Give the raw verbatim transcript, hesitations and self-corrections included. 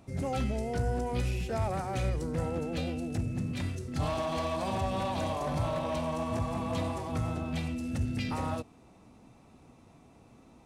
No more shall I roam. Ah, I